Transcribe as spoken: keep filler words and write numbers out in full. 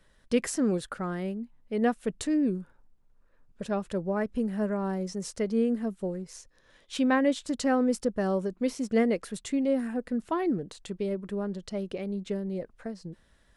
Dixon was crying, enough for two. But after wiping her eyes and steadying her voice, she managed to tell Mister Bell that Missus Lennox was too near her confinement to be able to undertake any journey at present.